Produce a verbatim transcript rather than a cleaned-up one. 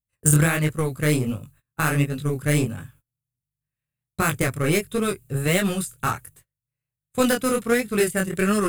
Zbrane pro Ucrainu, arme pentru Ucraina. Partea proiectului V-Must Act. Fondatorul proiectului este antreprenorul